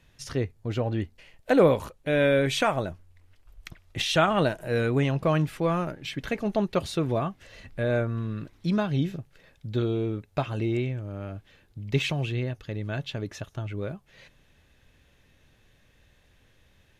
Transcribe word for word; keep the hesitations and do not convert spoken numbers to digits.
aujourd'hui. Alors, euh, Charles. Charles, euh, oui, encore une fois, je suis très content de te recevoir. Euh, il m'arrive de parler, euh, d'échanger après les matchs avec certains joueurs.